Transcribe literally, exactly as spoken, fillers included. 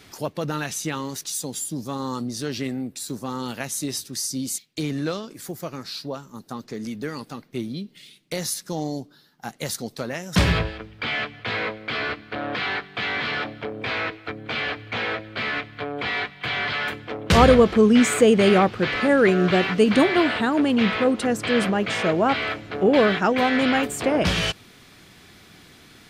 ne croient pas dans la science, qui sont souvent misogynes, souvent racistes aussi. Et là, il faut faire un choix en tant que leader, en tant que pays. Est-ce qu'on euh, est-ce qu'on tolère? Ottawa police say they are preparing, but they don't know how many protesters might show up or how long they might stay.